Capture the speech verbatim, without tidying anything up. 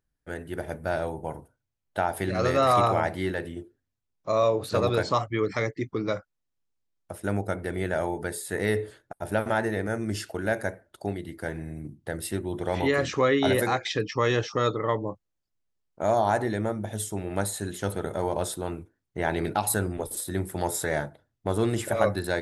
كمان دي بحبها قوي برضه، بتاع يعني فيلم بخيت انا وعديلة دي. اه افلامه وسلام يا كانت صاحبي والحاجات دي كلها. افلامه كانت جميلة قوي، بس ايه، افلام عادل امام مش كلها كانت كوميدي، كان تمثيل ودراما فيها وكده على شويه فكرة. اكشن شويه شويه دراما. اه عادل امام بحسه ممثل شاطر قوي اصلا، يعني من احسن الممثلين في مصر يعني، ما اظنش في اه حد زيه.